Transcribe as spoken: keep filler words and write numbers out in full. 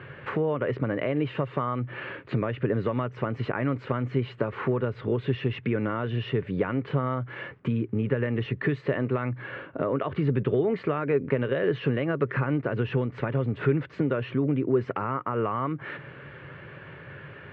vor. Da ist man dann ähnlich verfahren. Zum Beispiel im Sommer zweitausendeinundzwanzig, da fuhr das russische Spionageschiff Janta die niederländische Küste entlang. Und auch diese Bedrohungslage generell ist schon länger bekannt. Also schon zweitausendfünfzehn, da schlugen die U S A Alarm.